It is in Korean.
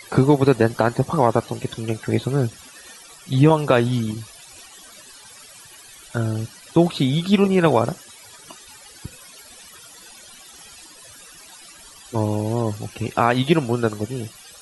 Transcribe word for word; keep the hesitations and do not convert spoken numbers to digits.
그거보다 내, 나한테 확 와닿았던 게 동양 쪽에서는 이황과 이 어, 너 혹시 이기룬이라고 알아? 어, 오케이. 아, 이기룬 모른다는 거지?